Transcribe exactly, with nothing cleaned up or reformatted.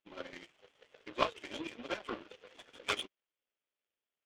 my exhaust fan in the bathroom.